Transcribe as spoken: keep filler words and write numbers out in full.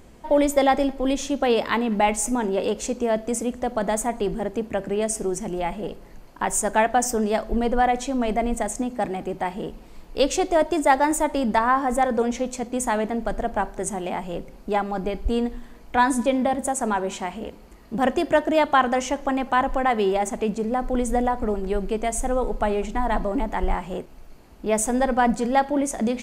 Police दलातील police शिपाई आणि बॅट्समन या एकशे तेहतीस रिक्त पदासाठी भरती प्रक्रिया सुरू झाली आहे। आज सकाळपासून या उमेदवाराची मैदानी चाचणी करण्यात येत आहे। एकशे तेहतीस जागांसाठी दहा हजार दोनशे छत्तीस आवेदनपत्र प्राप्त झाले आहेत। यामध्ये तीन ट्रान्सजेंडरचा समावेश आहे। भरती प्रक्रिया पारदर्शकपणे पार पडावी यासाठी जिल्हा पोलीस दलाकडून योग्य त्या सर्व उपाययोजना राबवण्यात आल्या आहेत। या संदर्भात जिल्हा पोलीस अधीक्षक